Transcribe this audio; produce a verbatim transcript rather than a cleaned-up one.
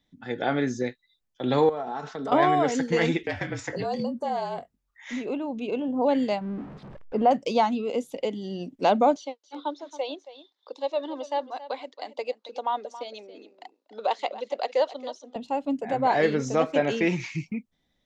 هيبقى عامل ازاي؟ فاللي هو عارفه اللي هو اعمل اه نفسك ال... ميت، اعمل نفسك اللي هو اللي ميت. انت بيقولوا بيقولوا اللي هو ال... ال... يعني الس- ال ال أربعة وتسعين خمسة وتسعين كنت خايفة منها بسبب واحد انت جبته طبعا، بس يعني م- ببقى خ... بتبقى كده في النص، انت مش عارف انت تبع اي، ايوه انت بالظبط، داخل انا ايه. فين؟